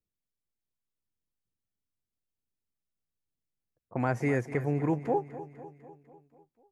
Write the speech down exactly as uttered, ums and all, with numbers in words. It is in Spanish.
¿Cómo así? ¿Es que fue un grupo?